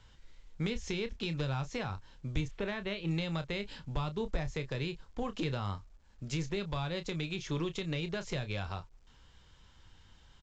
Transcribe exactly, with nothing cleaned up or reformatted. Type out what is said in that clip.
में सेह्त केंद्र आसेआ बिस्तरै दे इन्ने मते बाद्धू पैसे करी भुड़के दा आं जिसदे बारे च मिगी शुरू च नेईं दस्सेआ गेआ हा।